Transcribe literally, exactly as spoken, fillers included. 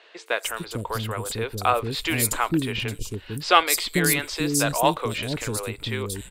that term is of course relative, of student competition, some experiences that all coaches can relate to,